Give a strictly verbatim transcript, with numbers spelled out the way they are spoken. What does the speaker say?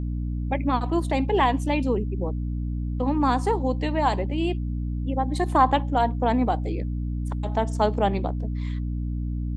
But वहां पे उस टाइम पे लैंडस्लाइड्स हो रही थी बहुत। तो हम वहां से होते हुए आ रहे थे। ये ये बात भी शायद सात आठ पुरानी पुरानी बात है, ये सात आठ साल पुरानी बात है।